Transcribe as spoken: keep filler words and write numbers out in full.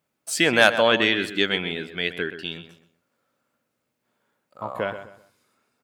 Seeing that, the only date it's giving me is May thirteenth. Okay.